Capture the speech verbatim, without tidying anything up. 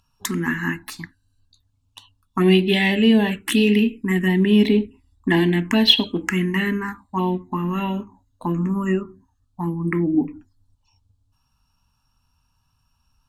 tuna haki. Wamejaliwa akili na dhamiri na wanapaswa kupendana wao kwa wao kwa moyo wa undugu.